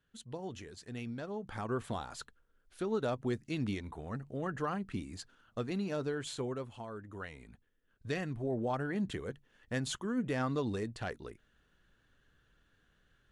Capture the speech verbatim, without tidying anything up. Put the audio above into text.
bulges in a metal powder flask. Fill it up with Indian corn or dry peas of any other sort of hard grain. Then pour water into it and screw down the lid tightly.